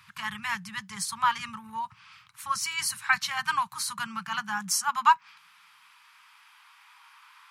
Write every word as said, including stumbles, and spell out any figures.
arrimaha dibadda ee Soomaaliya Marwo Fosi Yusuf Xaaji Aadan oo ku sugan magaalada Addis Ababa